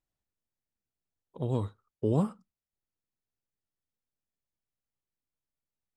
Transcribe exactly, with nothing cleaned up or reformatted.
Ồ, ủa?